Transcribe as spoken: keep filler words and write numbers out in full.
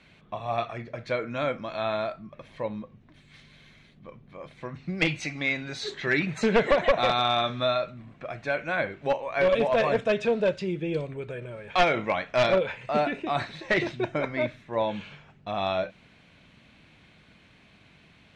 Uh, I I don't know. My, uh, from from meeting me in the street. um, uh, I don't know. What, well, what if, they, I... if they turned their T V on, would they know you? Oh right. Uh, oh. uh, uh, they know me from. Uh,